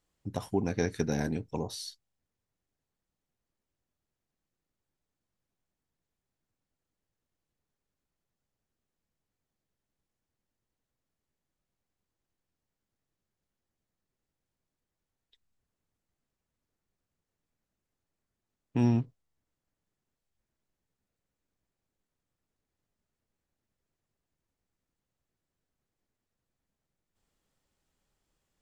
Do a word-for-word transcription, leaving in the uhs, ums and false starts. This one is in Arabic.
انت اخونا كده كده يعني وخلاص. امم.